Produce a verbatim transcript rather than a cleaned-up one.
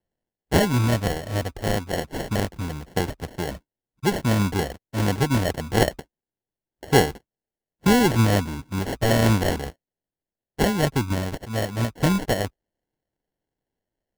I've never had a pad that smacked me in the face before. This man did, and it hit me like a brick. First, here's Maggie, the spam writer. I recognize that when it comes to